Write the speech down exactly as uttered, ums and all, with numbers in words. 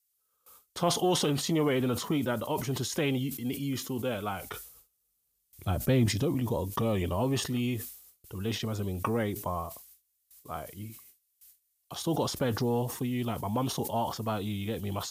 Tusk also insinuated in a tweet that the option to stay in the, in the E U is still there. Like, like, babes, you don't really got a girl, you know. Obviously, the relationship hasn't been great, but like, you, I still got a spare drawer for you. Like, my mum still asks about you. You get me? My